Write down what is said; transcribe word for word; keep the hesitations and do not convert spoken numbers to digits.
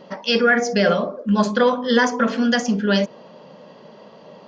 Edwards Bello mostró las profundas influencias